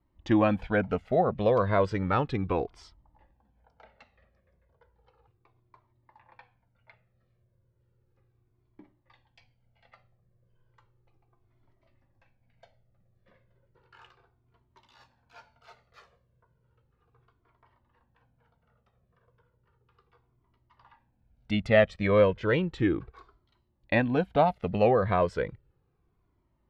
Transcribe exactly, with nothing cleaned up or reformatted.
To unthread the four blower housing mounting bolts. Detach the oil drain tube and lift off the blower housing.